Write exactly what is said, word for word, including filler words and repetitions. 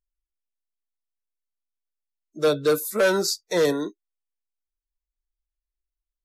the difference in